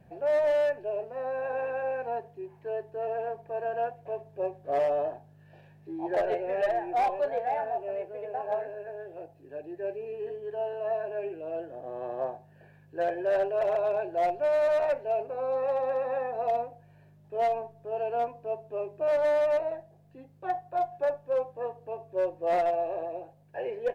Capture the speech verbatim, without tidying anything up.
Allez,